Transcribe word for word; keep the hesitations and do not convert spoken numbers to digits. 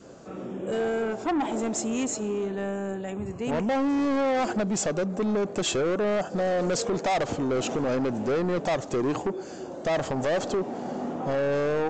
فما حزام سياسي لعماد الديمي؟ والله احنا بصدد التشاور، احنا الناس كل تعرف شكون عماد الديمي وتعرف تاريخه تعرف نظافته،